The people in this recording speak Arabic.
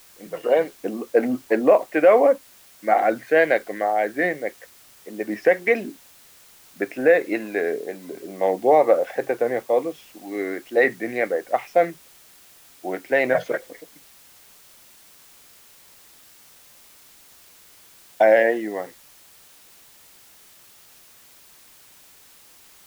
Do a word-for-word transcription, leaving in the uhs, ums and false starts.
انت فاهم اللقط دوت مع لسانك مع ذهنك اللي بيسجل، بتلاقي الموضوع بقى في حتة تانية خالص، وتلاقي الدنيا بقت احسن، وتلاقي نفسك ايوه